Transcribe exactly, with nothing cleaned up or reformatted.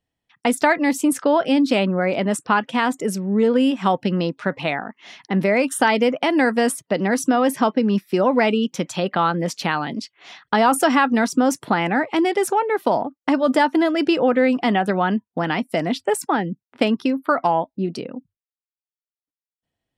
I start nursing school in January, and this podcast is really helping me prepare. I'm very excited and nervous, but Nurse Mo is helping me feel ready to take on this challenge. I also have Nurse Mo's planner, and it is wonderful. I will definitely be ordering another one when I finish this one. Thank you for all you do.